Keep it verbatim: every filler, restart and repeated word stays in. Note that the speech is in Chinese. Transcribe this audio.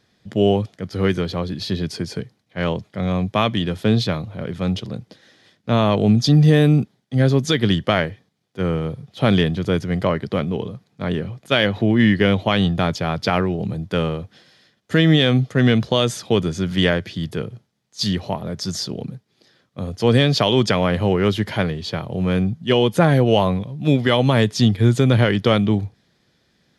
播的最后一则消息，谢谢翠翠，还有刚刚芭比的分享，还有 Evangeline。那我们今天应该说这个礼拜的串联就在这边告一个段落了。那也再呼吁跟欢迎大家加入我们的 Premium、Premium Plus 或者是 V I P 的计划来支持我们。呃，昨天小鹿讲完以后，我又去看了一下，我们有在往目标迈进，可是真的还有一段路。